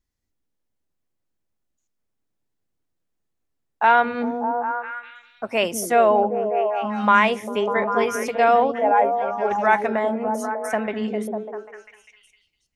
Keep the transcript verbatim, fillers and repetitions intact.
Um, okay, so my favorite place to go that I would recommend somebody who's